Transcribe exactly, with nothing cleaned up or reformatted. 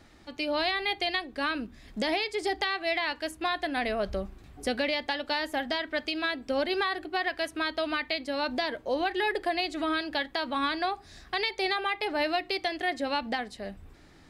હોય અને તેના ગામ દહેજ જતા વેળા અકસ્માત નડ્યો હતો। ઝઘડિયા તાલુકા સરદાર પ્રતિમા ધોરીમાર્ગ પર અકસ્માતો માટે જવાબદાર ઓવરલોડ ખનીજ વહન કરતા વાહનો અને તેના માટે વહીવટી તંત્ર જવાબદાર છે।